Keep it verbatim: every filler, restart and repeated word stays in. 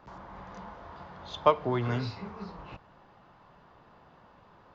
спокойной